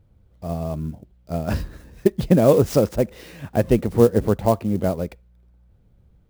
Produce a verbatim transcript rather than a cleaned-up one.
Um, uh, you know, so it's like, I think if we're if we're talking about like